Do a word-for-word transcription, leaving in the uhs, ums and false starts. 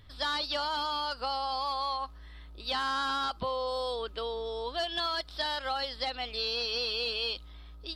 Gia його я буду гнуться рой землі.